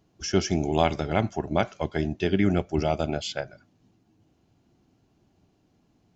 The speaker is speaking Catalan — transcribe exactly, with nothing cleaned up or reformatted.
Producció singular de gran format o que integri una posada en escena.